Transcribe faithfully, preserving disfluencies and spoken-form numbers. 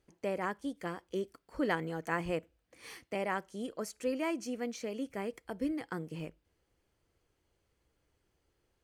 तैराकी का एक खुला न्योता है। तैराकी ऑस्ट्रेलियाई जीवन शैली का एक अभिन्न अंग है।